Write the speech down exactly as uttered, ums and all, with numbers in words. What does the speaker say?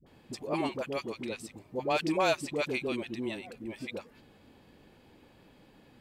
ama mkate wake wa kila siku. Kwa bahati mbaya siku yake ikawa imetimia imefika.